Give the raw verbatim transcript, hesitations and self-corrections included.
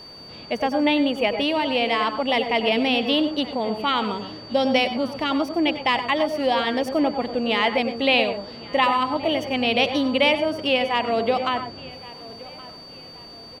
Esta es una iniciativa liderada por la Alcaldía de Medellín y Confama, donde buscamos conectar a los ciudadanos con oportunidades de empleo, trabajo que les genere ingresos y desarrollo a